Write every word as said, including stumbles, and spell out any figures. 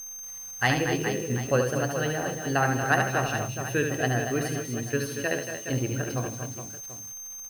Eingewickelt in Polstermaterial lagen drei Flaschen, gefüllt mit einer durchsichtigen Flüssigkeit, in dem Karton.